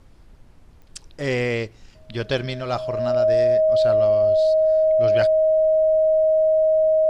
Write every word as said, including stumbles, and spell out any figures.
Eh, yo termino la jornada de... O sea, los, los viajes...